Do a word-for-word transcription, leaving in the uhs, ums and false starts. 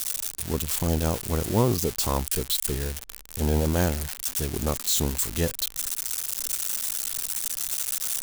were to find out what it was that Tom Phipps feared, and in a manner they would not soon forget.